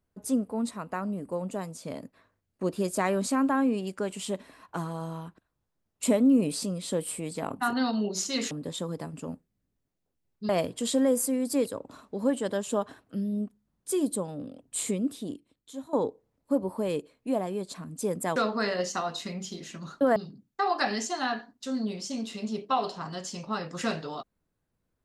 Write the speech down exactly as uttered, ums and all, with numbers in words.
进工厂当女工赚钱，补贴家用，相当于一个就是呃全女性社区这样子。像那种母系社，我们的社会当中。对，就是类似于这种，我会觉得说，嗯，这种群体之后会不会越来越常见在？社会的小群体是吗？对，嗯，但我感觉现在就是女性群体抱团的情况也不是很多。